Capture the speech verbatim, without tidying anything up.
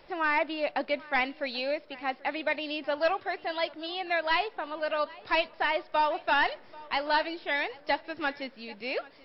The reason why I'd be a good friend for you is because everybody needs a little person like me in their life. I'm a little pint-sized ball of fun. I love insurance just as much as you do.